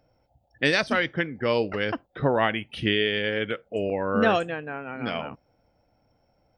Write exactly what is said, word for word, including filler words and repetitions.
And that's why we couldn't go with Karate Kid or... No, no, no, no, no, no. no.